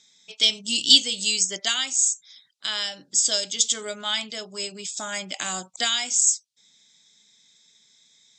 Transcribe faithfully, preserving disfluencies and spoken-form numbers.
them, you either use the dice. Um, so just a reminder where we find our dice.